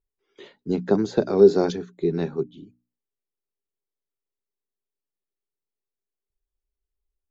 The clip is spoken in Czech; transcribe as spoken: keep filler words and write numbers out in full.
Někam se ale zářivky nehodí.